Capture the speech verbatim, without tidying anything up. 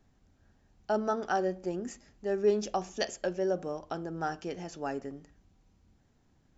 Among other things the range of flats available on the market has widened